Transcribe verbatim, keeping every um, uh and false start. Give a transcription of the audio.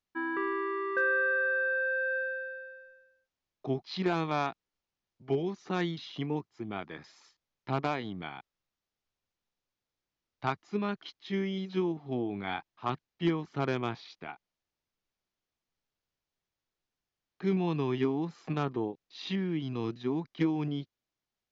こちらは防災下妻です。ただいま竜巻注意情報が発表されました。雲の様子など周囲の状況に